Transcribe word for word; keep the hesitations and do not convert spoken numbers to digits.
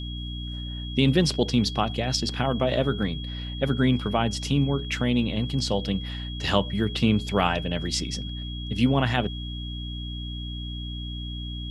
The Invincible Teams podcast is powered by Evergreen. Evergreen provides teamwork, training, and consulting to help your team thrive in every season. If you want to have a